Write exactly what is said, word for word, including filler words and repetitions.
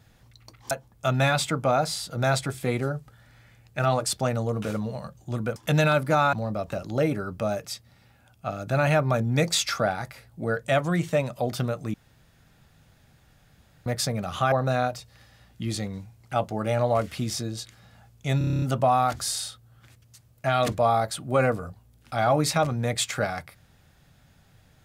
A master bus, a master fader, and I'll explain a little bit more, a little bit. And then I've got more about that later, but uh, then I have my mix track where everything ultimately mixing in a high format, using outboard analog pieces, in the box, out of the box, whatever. I always have a mix track